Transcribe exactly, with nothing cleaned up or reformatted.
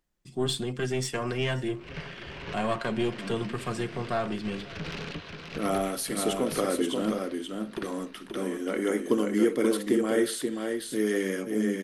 curso nem presencial nem E A D. Aí eu acabei optando por fazer contábeis mesmo. Ah, ciências ah, contábeis, né? contábeis, né? Pronto. Então, a economia parece que tem mais, tem mais é,